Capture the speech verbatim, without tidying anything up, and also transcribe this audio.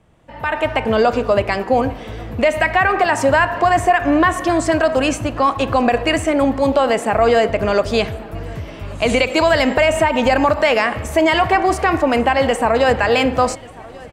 Parque Tecnológico de Cancún, destacaron que la ciudad puede ser más que un centro turístico y convertirse en un punto de desarrollo de tecnología. El directivo de la empresa, Guillermo Ortega, señaló que buscan fomentar el desarrollo de talentos